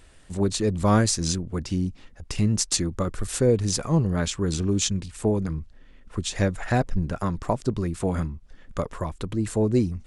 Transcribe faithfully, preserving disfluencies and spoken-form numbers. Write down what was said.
which advises what he attends to, but preferred his own rash resolution before them, which have happened unprofitably for him, but profitably for thee.